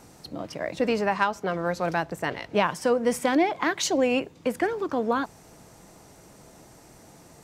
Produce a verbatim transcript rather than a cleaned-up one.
military. So these are the House numbers. What about the Senate? Yeah, so the Senate actually is going to look a lot